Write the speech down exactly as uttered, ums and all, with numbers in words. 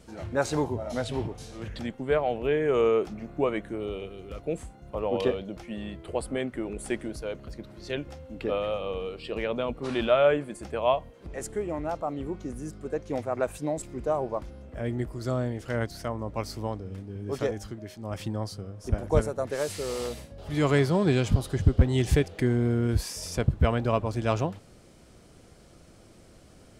Merci beaucoup, voilà. Merci beaucoup. Euh, je t'ai découvert en vrai, euh, du coup, avec euh, la conf. Alors, okay. euh, depuis trois semaines qu'on sait que ça va presque être officiel. Okay. Euh, J'ai regardé un peu les lives, et cetera. Est-ce qu'il y en a parmi vous qui se disent peut-être qu'ils vont faire de la finance plus tard ou pas? Avec mes cousins et mes frères et tout ça, on en parle souvent de, de, de okay. faire des trucs de, dans la finance. Ça, et pourquoi ça, ça t'intéresse euh... Plusieurs raisons. Déjà, je pense que je peux pas nier le fait que ça peut permettre de rapporter de l'argent.